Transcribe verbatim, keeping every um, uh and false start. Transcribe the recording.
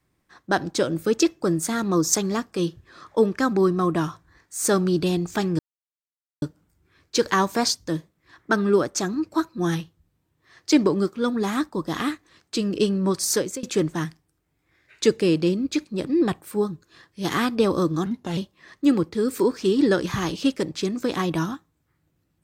bặm trộn với chiếc quần da màu xanh lá cây, ủng cao bồi màu đỏ, sơ mi đen phanh ngực, chiếc áo vest bằng lụa trắng khoác ngoài. Trên bộ ngực lông lá của gã trình in một sợi dây chuyền vàng. Chưa kể đến chiếc nhẫn mặt vuông gã đeo ở ngón tay như một thứ vũ khí lợi hại khi cận chiến với ai đó.